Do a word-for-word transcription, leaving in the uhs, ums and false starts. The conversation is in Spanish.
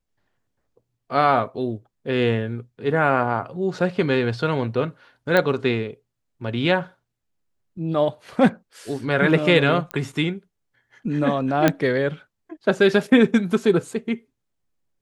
Ah, uh, eh, era. Uh, ¿sabes qué me, me suena un montón? ¿No era corte María? No, Uh, me no, relejé, no, no, ¿no? Christine. no, nada que ver. Ya sé, ya sé, entonces lo sé.